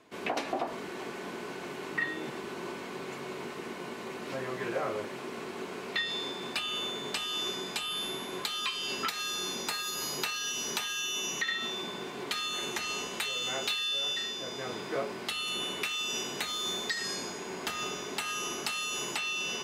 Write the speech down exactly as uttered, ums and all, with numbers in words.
Now you'll get it out of there. Down the gut.